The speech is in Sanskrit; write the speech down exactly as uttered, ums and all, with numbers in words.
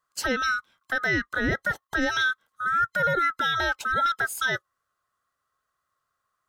छेन तद् प्रेतत्वेन नूतनरूपेण जीर्णितस्य